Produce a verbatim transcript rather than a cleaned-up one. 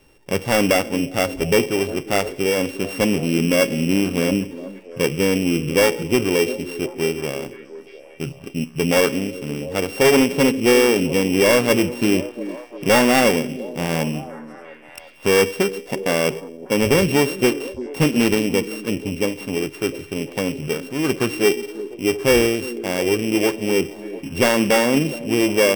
a time back when Pastor Baker was the pastor there. I'm sure some of you met and knew him, but then we developed a good relationship with, uh, with the Martins and had a soul winning clinic there, and then we all headed to Long Island um, for a church, uh, an evangelistic tent meeting that's in conjunction with a church that's going to be planted there. So we would appreciate your prayers. Uh, we're going to be working with John Barnes with uh,